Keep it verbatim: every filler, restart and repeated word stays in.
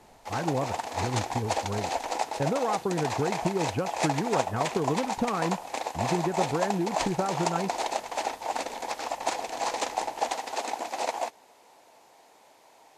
I love it. It really feels great. And they're offering a great deal just for you right now. For a limited time, you can get the brand new two thousand nine.